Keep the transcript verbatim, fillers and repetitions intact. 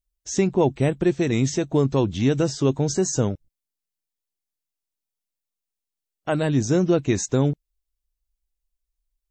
sem qualquer preferência quanto ao dia da sua concessão. Analisando a questão